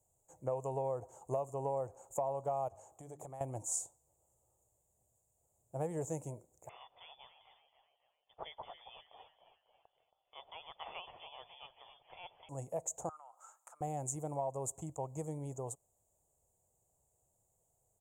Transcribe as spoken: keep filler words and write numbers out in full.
Know the Lord, love the Lord, follow God, do the commandments. Now maybe you're thinking, external commands, even while those people giving me those